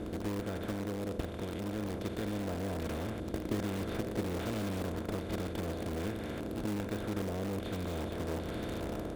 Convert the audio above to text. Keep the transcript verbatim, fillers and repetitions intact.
우리가 정적으로 받고 인정했기 때문만이 아니라 우리의 삭들이 하나님으로부터 비롯되었음을 주님께서 우리 마음을 증거하시고